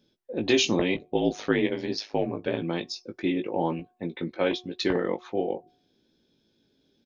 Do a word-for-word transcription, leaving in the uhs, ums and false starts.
Additionally, all three of his former bandmates appeared on and composed material for